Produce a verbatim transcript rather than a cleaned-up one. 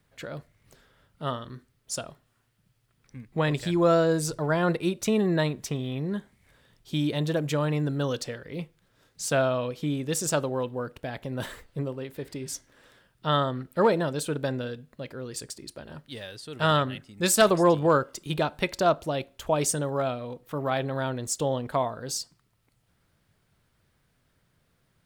Metro. Um, so hmm, when okay. he was around eighteen and nineteen, he ended up joining the military. So he, this is how the world worked back in the, in the late fifties. Um, or wait, no, this would have been the like early sixties by now. Yeah, this would have been um, nineteen sixty. This is how the world worked. He got picked up like twice in a row for riding around in stolen cars.